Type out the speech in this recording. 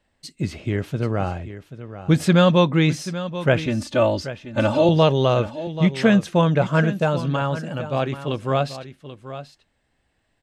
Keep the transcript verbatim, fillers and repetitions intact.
is here for the ride. With some elbow grease, some elbow fresh, grease installs, fresh installs, and a whole lot of love, you transformed one hundred thousand miles and a body full of rust